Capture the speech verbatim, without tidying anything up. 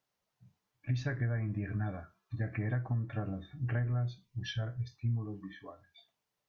Lisa queda indignada, ya que era contra las reglas usar estímulos visuales.